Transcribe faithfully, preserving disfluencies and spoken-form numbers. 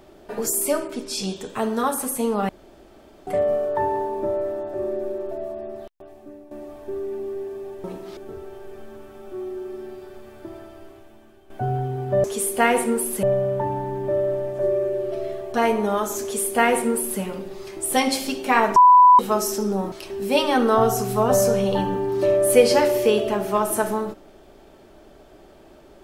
o seu pedido a Nossa Senhora. Que estais no céu. Pai nosso que estais no céu, santificado seja o vosso nome. Venha a nós o vosso reino. Seja feita a vossa vontade.